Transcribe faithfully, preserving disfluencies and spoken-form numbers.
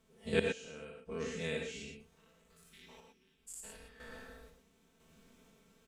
jeszcze po śmierci.